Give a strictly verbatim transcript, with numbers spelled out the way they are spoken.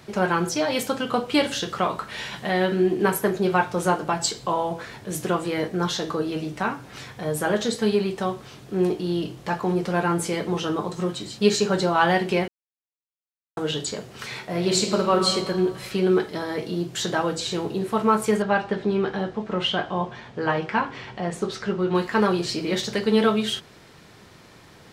Tolerancja jest to tylko pierwszy krok. Następnie warto zadbać o zdrowie naszego jelita, zaleczyć to jelito i taką nietolerancję możemy odwrócić. Jeśli chodzi o alergię, całe życie. Jeśli podobał Ci się ten film i przydały Ci się informacje zawarte w nim, poproszę o lajka. Subskrybuj mój kanał, jeśli jeszcze tego nie robisz.